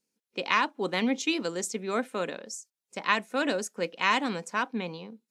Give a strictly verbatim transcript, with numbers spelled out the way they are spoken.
The app will then retrieve a list of your photos. To add photos, click Add on the top menu.